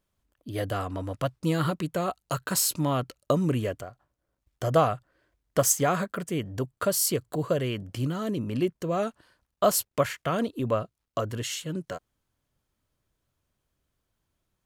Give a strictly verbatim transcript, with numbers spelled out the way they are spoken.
यदा मम पत्न्याः पिता अकस्मात् अम्रियत तदा तस्याः कृते दुःखस्य कुहरे दिनानि मिलित्वा अस्पष्टानि इव अदृश्यन्त।